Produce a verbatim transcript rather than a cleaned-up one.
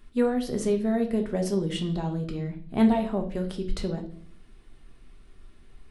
Yours is a very good resolution, Dolly dear, and I hope you'll keep to it.